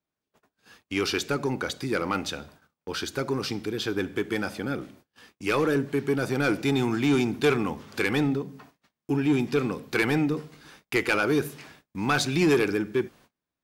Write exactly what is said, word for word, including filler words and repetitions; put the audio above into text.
Y os está con Castilla-La Mancha, os está con los intereses del P P nacional. Y ahora el P P nacional tiene un lío interno tremendo, un lío interno tremendo, que cada vez más líderes del P P